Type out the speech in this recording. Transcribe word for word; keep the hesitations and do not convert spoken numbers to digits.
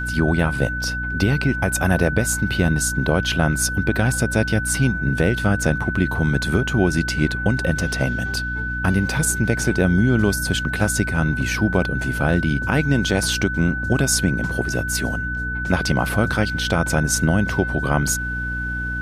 Joja Wendt. Der gilt als einer der besten Pianisten Deutschlands und begeistert seit Jahrzehnten weltweit sein Publikum mit Virtuosität und Entertainment. An den Tasten wechselt er mühelos zwischen Klassikern wie Schubert und Vivaldi, eigenen Jazzstücken oder Swing-Improvisationen. Nach dem erfolgreichen Start seines neuen Tourprogramms